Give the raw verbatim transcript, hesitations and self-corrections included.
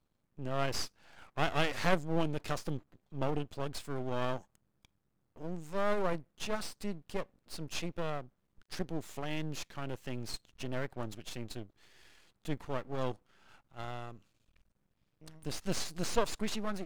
Nice. I, I have worn the custom molded plugs for a while, although I just did get some cheaper triple flange kind of things, generic ones, which seem to do quite well. Um, the, the, the soft squishy ones,